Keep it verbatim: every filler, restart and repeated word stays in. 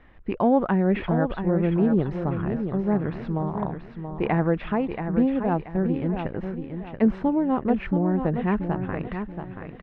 The Old Irish harps were of a medium size, or rather small, the average height being about thirty inches, and some were not much more than half that height.